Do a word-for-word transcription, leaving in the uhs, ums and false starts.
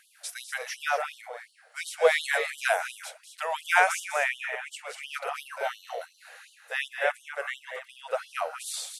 Stephen traveling this way and that, through a gas lamp which was near the home. They never been able to build a house.